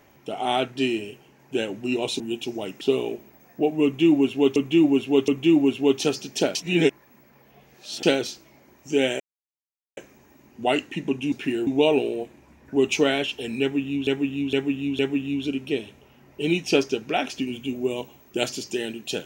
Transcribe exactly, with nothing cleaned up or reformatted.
the idea that we are superior to white. So what we'll do is what we'll do is what we'll do is we'll test the test. You know, test that white people do appear well on. We'll trash and never use, never use, never use, never use it again. Any test that black students do well, that's the standard test.